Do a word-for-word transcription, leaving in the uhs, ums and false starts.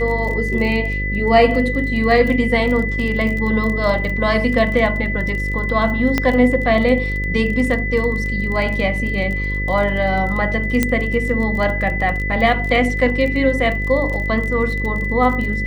तो उसमें यूआई कुछ कुछ यूआई भी डिज़ाइन होती है, लाइक वो लोग डिप्लॉय भी करते हैं अपने प्रोजेक्ट्स को, तो आप यूज़ करने से पहले देख भी सकते हो उसकी यूआई कैसी है और uh, मतलब किस तरीके से वो वर्क करता है। पहले आप टेस्ट करके फिर उस ऐप को ओपन सोर्स कोड को आप यूज़